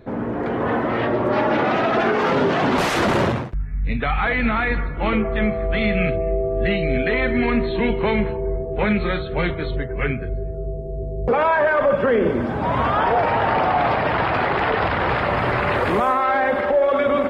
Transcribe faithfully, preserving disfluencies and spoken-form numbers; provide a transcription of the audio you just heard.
In der Einheit und im Frieden liegen Leben und Zukunft unseres Volkes begründet. I have a dream. My four little